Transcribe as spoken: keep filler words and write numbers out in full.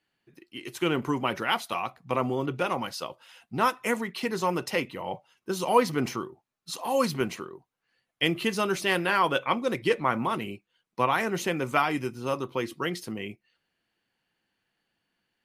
it's going to improve my draft stock, but I'm willing to bet on myself. Not every kid is on the take, y'all. This has always been true. This has always been true. And kids understand now that I'm going to get my money, but I understand the value that this other place brings to me.